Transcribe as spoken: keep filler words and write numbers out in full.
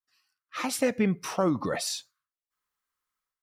Has there been progress?